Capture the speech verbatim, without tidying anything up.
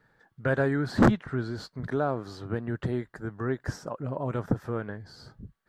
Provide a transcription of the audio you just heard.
Better use heat-resistant gloves when you take the bricks out of the furnace.